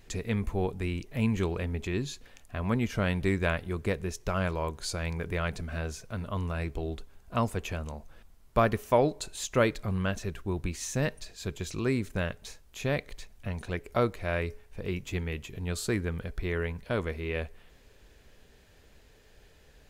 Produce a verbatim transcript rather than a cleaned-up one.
to import the angel images, and when you try and do that you'll get this dialog saying that the item has an unlabeled alpha channel. By default, straight unmatted will be set, so just leave that checked and click OK for each image and you'll see them appearing over here.